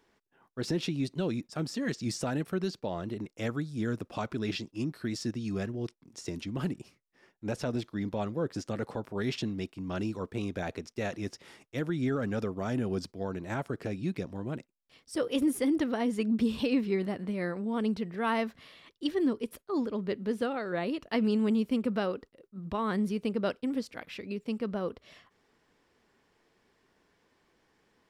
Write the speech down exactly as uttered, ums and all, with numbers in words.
Or essentially, you no, you, I'm serious. You sign up for this bond, and every year the population increases, the U N will send you money. And that's how this green bond works. It's not a corporation making money or paying back its debt. It's every year another rhino is born in Africa, you get more money. So incentivizing behavior that they're wanting to drive, even though it's a little bit bizarre, right? I mean, when you think about bonds, you think about infrastructure, you think about